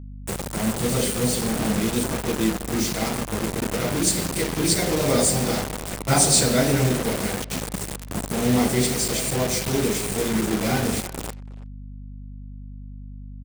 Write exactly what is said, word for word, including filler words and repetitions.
Então, todas as fontes serão unidas para poder buscar, para poder procurar. Por isso que, por isso que a colaboração da, da sociedade é muito importante. Então, uma vez que essas fotos todas forem divulgadas,